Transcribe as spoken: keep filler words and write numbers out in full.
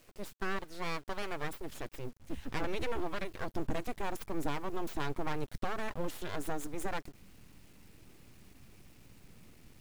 šport, že to vieme vlastne všetci. Ale my ideme hovoriť o tom pretekárskom závodnom sánkovaní, ktoré už zase vyzerá